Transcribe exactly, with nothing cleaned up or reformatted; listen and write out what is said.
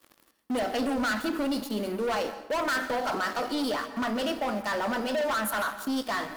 เหนือไปดูมาที่พื้นอีกทีหนึ่งด้วยว่ามาโต๊ะกับมาเก้าอี้อ่ะมันไม่ได้ปนกันแล้วมันไม่ได้วางสลับที่กัน